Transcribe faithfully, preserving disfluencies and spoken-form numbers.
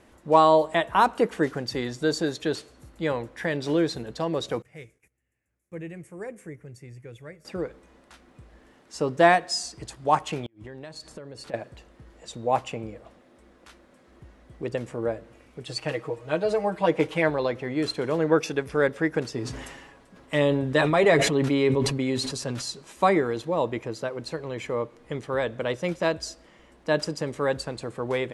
While at optic frequencies, this is just, you know, translucent. It's almost opaque. But at infrared frequencies, it goes right through it. So that's, it's watching you. Your Nest thermostat is watching you with infrared, which is kind of cool. Now, it doesn't work like a camera like you're used to. It only works at infrared frequencies. And that might actually be able to be used to sense fire as well, because that would certainly show up infrared. But I think that's, that's its infrared sensor for waving.